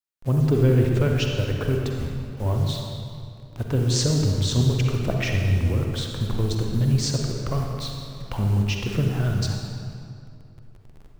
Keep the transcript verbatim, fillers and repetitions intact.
One of the very first that occurred to me was that there is seldom so much perfection in works composed of many separate parts upon which different hands